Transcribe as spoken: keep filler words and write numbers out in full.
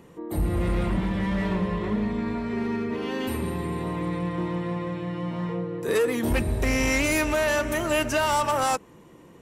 तेरी मिट्टी में मिल जावा